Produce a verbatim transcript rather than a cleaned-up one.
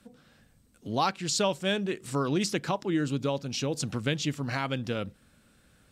lock yourself in for at least a couple years with Dalton Schultz and prevent you from having to